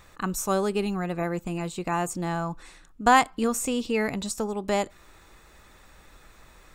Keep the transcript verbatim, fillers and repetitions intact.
I'm slowly getting rid of everything, as you guys know, but you'll see here in just a little bit.